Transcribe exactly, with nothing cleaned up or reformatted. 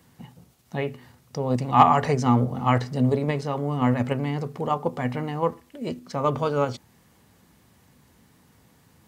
Right. तो I think आठ exam हुए, आठ जनवरी में एग्ज़ाम हुए, आठ अप्रैल में है, तो पूरा आपको पैटर्न है और एक ज़्यादा बहुत ज़्यादा